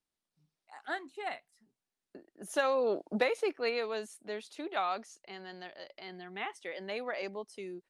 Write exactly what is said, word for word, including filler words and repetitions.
unchecked. So basically it was, there's two dogs and then their, and their master, and they were able to